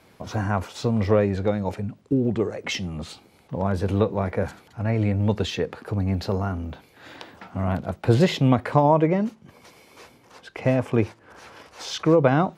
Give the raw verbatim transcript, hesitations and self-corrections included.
to have sun's rays going off in all directions. Otherwise it'll look like a, an alien mothership coming into land. All right, I've positioned my card again. Just carefully scrub out